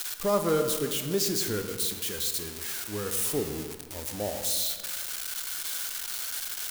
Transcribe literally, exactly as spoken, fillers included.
Proverbs which Missus Herbert suggested were full of moss.